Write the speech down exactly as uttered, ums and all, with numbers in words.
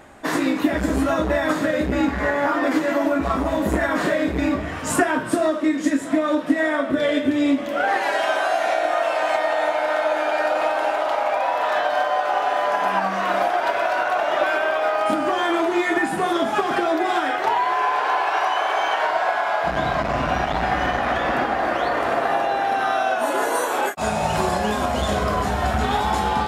See, can't you slow down, baby? I'm a hero in my hometown, baby. Stop talking, just go down, baby. Toronto, we in this motherfucker, what?